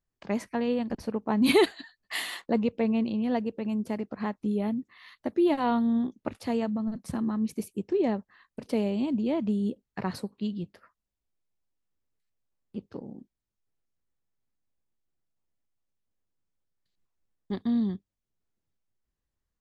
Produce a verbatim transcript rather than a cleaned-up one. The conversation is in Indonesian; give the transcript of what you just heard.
Stres kali ya yang kesurupannya. Lagi pengen ini, lagi pengen cari perhatian. Tapi yang percaya banget sama mistis itu ya percayanya dia dirasuki gitu. Gitu. Mm-mm.